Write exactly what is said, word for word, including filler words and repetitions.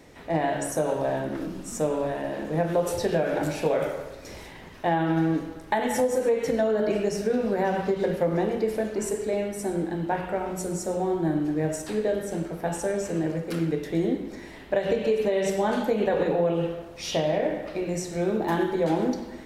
Uh, so um, so uh, we have lots to learn, I'm sure. Um, and it's also great to know that in this room we have people from many different disciplines and, and backgrounds and so on, and we have students and professors and everything in between. But I think if there is one thing that we all share in this room and beyond,